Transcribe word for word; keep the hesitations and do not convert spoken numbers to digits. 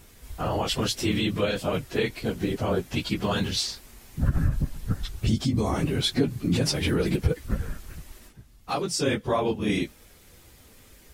I don't watch much T V, but if I would pick, it'd be probably Peaky Blinders. Peaky Blinders. Good. That's actually a really good pick. I would say probably